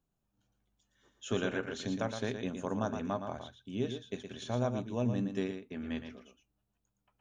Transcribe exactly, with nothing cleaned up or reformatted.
Suele representarse en forma de mapas y es expresada habitualmente en metros.